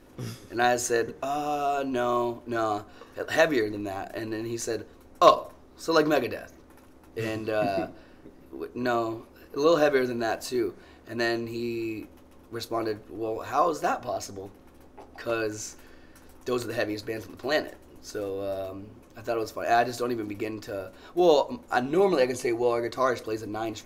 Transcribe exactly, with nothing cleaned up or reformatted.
And I said, uh, no, no, heavier than that. And then he said, oh, so like Megadeth. And uh, no, a little heavier than that too. And then he responded, well, how is that possible? Because those are the heaviest bands on the planet. So um, I thought it was funny. I just don't even begin to, well, I, normally I can say, well, our guitarist plays a nine